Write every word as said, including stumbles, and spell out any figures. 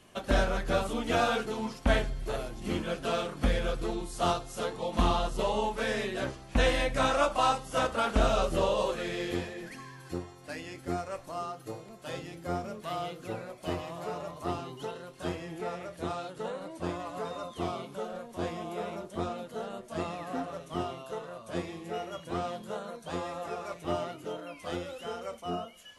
A terra casunhar dos petas e nas darmeiras do satsa como as ovelhas têm carrapatos atrás das orelhas. Têm carrapato, têm carrapato, têm carrapato, têm carrapato, têm carrapato, têm carrapato, têm carrapato, têm carrapato, têm carrapato, têm carrapato.